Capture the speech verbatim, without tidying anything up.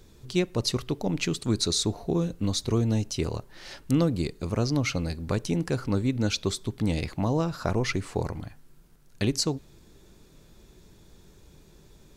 Под сюртуком чувствуется сухое, но стройное тело. Ноги в разношенных ботинках, но видно, что ступня их мала, хорошей формы. Лицо